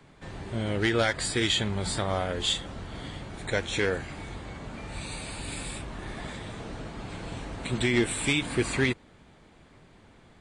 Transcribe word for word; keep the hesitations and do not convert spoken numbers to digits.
Uh, relaxation massage. You've got your. You can do your feet for three.